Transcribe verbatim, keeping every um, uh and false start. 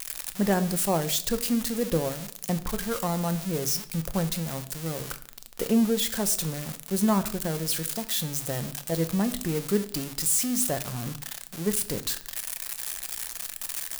Madame Defarge took him to the door, and put her arm on his in pointing out the road. The English customer was not without his reflections then that it might be a good deed to seize that arm, lift it,